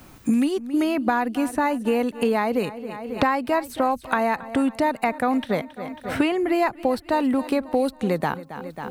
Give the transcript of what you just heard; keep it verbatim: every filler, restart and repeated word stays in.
ᱢᱤᱫ ᱢᱮ ᱵᱟᱨᱜᱮᱥᱟᱭ ᱜᱮᱞ ᱮᱭᱟᱭ ᱨᱮ ᱴᱟᱭᱜᱟᱨ ᱥᱨᱚᱯ ᱟᱭᱟᱜ ᱴᱩᱭᱴᱟᱨ ᱮᱠᱟᱣᱩᱱᱴ ᱨᱮ ᱯᱷᱤᱞᱢ ᱨᱮᱭᱟᱜ ᱯᱳᱥᱴᱟᱨ ᱞᱩᱠ ᱮ ᱯᱳᱥᱴ ᱞᱮᱫᱟ ᱾